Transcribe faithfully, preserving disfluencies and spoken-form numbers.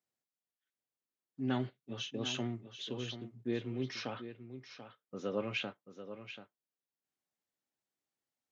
Não, eles eles são pessoas de beber muito chá. Eles adoram chá, eles adoram chá.